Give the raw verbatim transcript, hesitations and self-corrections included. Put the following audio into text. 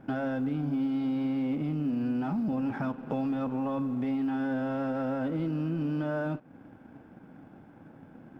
به إنه الحق من ربنا إنا